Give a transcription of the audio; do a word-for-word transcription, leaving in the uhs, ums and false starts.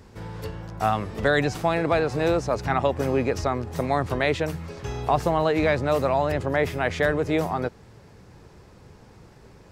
Um, very disappointed by this news. I was kind of hoping we'd get some, some more information. Also want to let you guys know that all the information I shared with you on the